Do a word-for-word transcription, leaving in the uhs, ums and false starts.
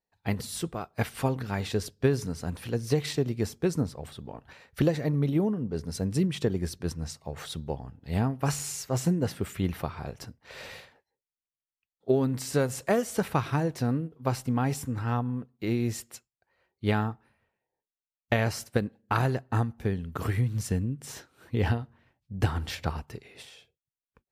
ein super erfolgreiches Business, ein vielleicht sechsstelliges Business aufzubauen, vielleicht ein Millionen-Business, ein siebenstelliges Business aufzubauen. Ja, was, was sind das für Fehlverhalten? Und das erste Verhalten, was die meisten haben, ist, ja, erst wenn alle Ampeln grün sind, ja, dann starte ich.